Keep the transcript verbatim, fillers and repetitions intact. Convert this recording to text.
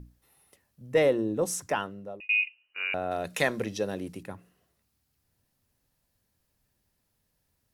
dello scandalo uh, Cambridge Analytica.